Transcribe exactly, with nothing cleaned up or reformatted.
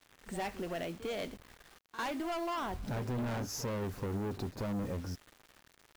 exactly what I did. I do a lot. I do not say for you to tell me exactly.